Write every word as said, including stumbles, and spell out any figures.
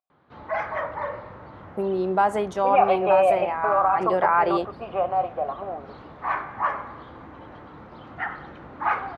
Quindi in base ai giorni, in base a, agli orari. Tutti i generi della musica.